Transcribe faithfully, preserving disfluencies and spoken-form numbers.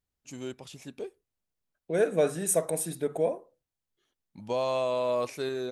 Tu veux y participer? Ouais, vas-y, ça consiste de quoi? Bah, c'est